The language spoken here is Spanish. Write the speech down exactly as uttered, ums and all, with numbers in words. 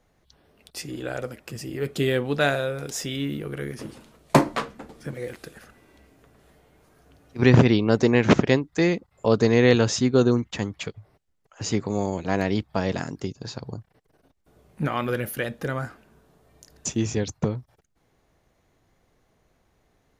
Sí, la verdad es que sí. Es que puta, sí, yo creo que sí. Se me cae el teléfono. ¿Qué preferís? ¿No tener frente o tener el hocico de un chancho? Así como la nariz para adelante y toda esa weá. No, no tener frente nomás. Sí, cierto.